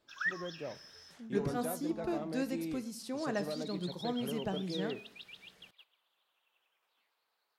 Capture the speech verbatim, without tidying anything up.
Le principe, deux expositions à l'affiche dans de grands musées parisiens.